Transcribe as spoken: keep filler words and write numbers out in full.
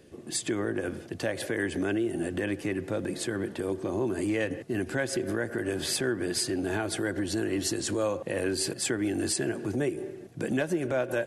steward of the taxpayers' money and a dedicated public servant to Oklahoma. He had an impressive record of service in the House of Representatives as well as serving in the Senate with me. But nothing about that